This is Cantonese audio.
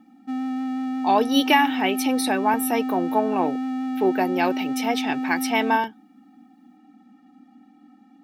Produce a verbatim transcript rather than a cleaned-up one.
我依家喺清水灣西貢公路，附近有停車場泊車嗎